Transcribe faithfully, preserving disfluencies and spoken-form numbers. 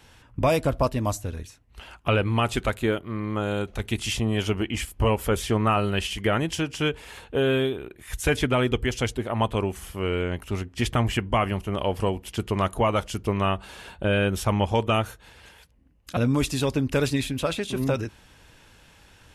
Bajek Karpaty Master Race. Ale macie takie, m, takie ciśnienie, żeby iść w profesjonalne ściganie, czy, czy y, chcecie dalej dopieszczać tych amatorów, y, którzy gdzieś tam się bawią w ten offroad, czy to na kładach, czy to na y, samochodach? Ale myślisz o tym teraźniejszym czasie, czy wtedy?